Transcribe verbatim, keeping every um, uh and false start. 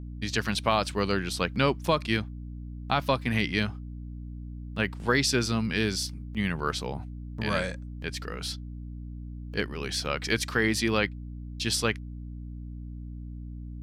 these different spots where they're just like, nope, fuck you. I fucking hate you. Like, racism is universal. Right. It, it's gross. It really sucks. It's crazy. Like, just like,